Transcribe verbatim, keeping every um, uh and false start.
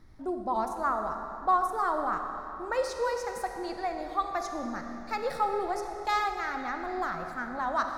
ดูบอสเราอะบอสเราอะไม่ช่วยฉันสักนิดเลยในห้องประชุมอะแทนที่เขารู้ว่าฉันแก้งานนะมันหลายครั้งแล้วอะ